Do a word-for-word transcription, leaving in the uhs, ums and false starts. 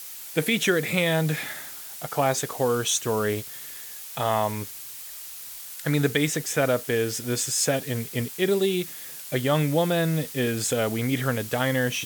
The feature at hand, a classic horror story. Um, I mean, the basic setup is this is set in, in Italy. A young woman is, uh, we meet her in a diner. She's